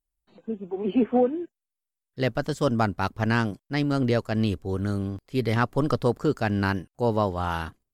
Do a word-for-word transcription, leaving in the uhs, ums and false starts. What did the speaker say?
คือสิบ่มีฝนและประชาชนบ้านปากพนังในเมืองเดียวกันนี่ผู้หนึ่งที่ได้รับผลกระทบคือกันนั้นก็เว้าว่า